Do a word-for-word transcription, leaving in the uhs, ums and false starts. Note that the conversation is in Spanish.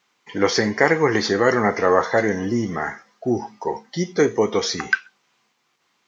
Los encargos le llevaron a trabajar en Lima, Cusco, Quito y Potosí.